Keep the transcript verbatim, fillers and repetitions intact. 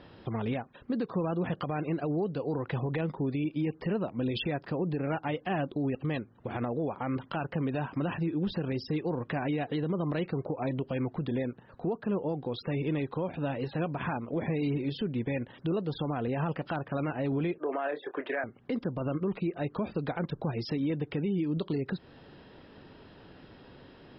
Soomaaliya. Midda koowaad waxay qabaan in awoodda ururka hoggaankoodii iyo tirada maleeshiyaadka u dirira ay aad u wiiqmeen. Waxaana ugu wacan qaar ka mid ah madaxdii ugu sarreysay ururka ayaa ciidamada Mareykanku ay duqeymo ku dileen. Kuwo kale oo goostay inay kooxda isaga baxaan waxay isu dhiibeen dowladda Soomaaliya halka qaar kalena ay weli dhuumaaleysi ku jiraan. Inta badan dhulkii ay kooxda gacanta ku haysay iyo dekadihii u dakhliga ka